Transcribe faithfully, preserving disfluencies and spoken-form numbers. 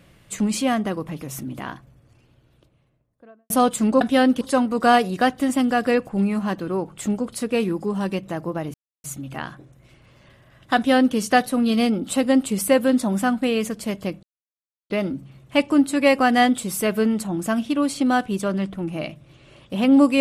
중시해야 한다고 밝혔습니다. 그러면서 중국 한편 정부가 이 같은 생각을 공유하도록 중국 측에 요구하겠다고 말했습니다. 한편 기시다 총리는 최근 지 세븐 정상회의에서 채택된 핵 군축에 관한 지 세븐 정상 히로시마 비전을 통해 핵무기